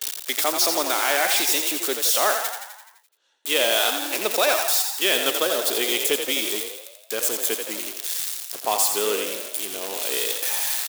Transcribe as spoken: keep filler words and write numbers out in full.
become someone that I actually think you could start. Yeah. In the playoffs. Yeah, in the playoffs. It, it could be. It definitely could be a possibility, you know. It,